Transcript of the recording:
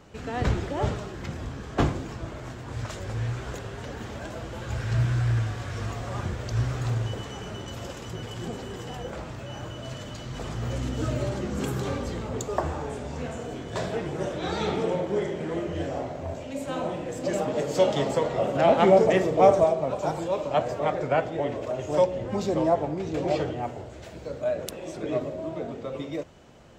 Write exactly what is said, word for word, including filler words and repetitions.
Liga, liga. It's okay, it's okay. Now up to this point, up, up, up to that point, it's okay. Mwisho ni hapo, mwisho ni hapo.